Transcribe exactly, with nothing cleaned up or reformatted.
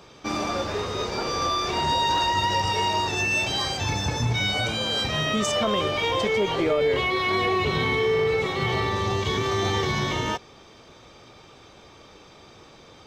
He's coming to take the order.